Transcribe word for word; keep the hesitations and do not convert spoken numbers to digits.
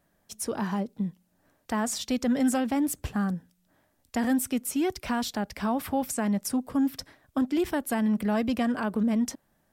zu erhalten. Das steht im Insolvenzplan. Darin skizziert Karstadt Kaufhof seine Zukunft und liefert seinen Gläubigern Argumente,